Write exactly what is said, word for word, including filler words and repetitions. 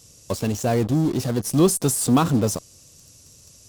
Wenn ich sage, du, ich habe jetzt Lust, das zu machen, das